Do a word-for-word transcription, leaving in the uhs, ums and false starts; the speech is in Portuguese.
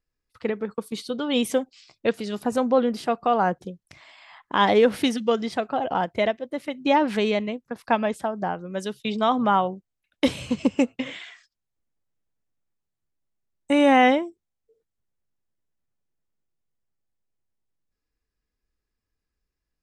Porque depois que eu fiz tudo isso, eu fiz, vou fazer um bolinho de chocolate. Aí eu fiz o bolo de chocolate. Era pra eu ter feito de aveia, né? Pra ficar mais saudável, mas eu fiz normal. E é.